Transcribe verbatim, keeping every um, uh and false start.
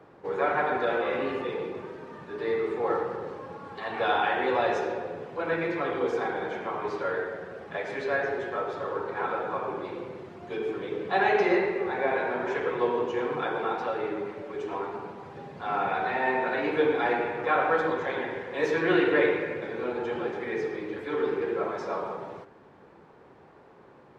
without having done anything the day before. And uh, I realized when I get to my new assignment, I should probably start exercising, I should probably start working out. That would probably be good for me. And I did. I got a membership at a local gym. I will not tell you which one. Uh, and I even, I got a personal trainer. And it's been really great. I've been going to the gym like three days a week. I feel really good about myself.